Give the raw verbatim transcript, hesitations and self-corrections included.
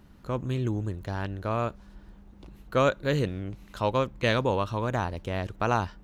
ก็ไม่รู้เหมือนกันก็ก็ก็เห็นเขาก็แกก็บอกว่าเขาก็ด่าแต่แกถูกปะล่ะ